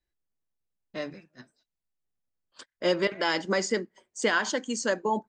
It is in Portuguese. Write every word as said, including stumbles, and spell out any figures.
É verdade. É verdade, mas você você acha que isso é bom?